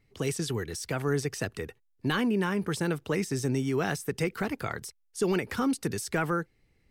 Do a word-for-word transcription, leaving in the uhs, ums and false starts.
Places where Discover is accepted. ninety-nine percent of places in the U S that take credit cards. So when it comes to Discover,